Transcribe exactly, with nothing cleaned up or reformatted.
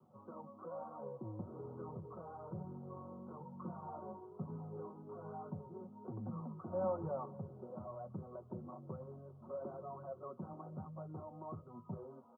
So crowded, so crowded, so crowded, so crowded, it's so crowded. Hell yeah. They all acting like they my friends, but I don't have no time right now for no more deuces.